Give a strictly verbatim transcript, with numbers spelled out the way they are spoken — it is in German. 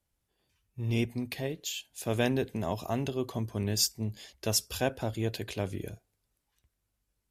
Neben Cage verwendeten auch andere Komponisten das präparierte Klavier.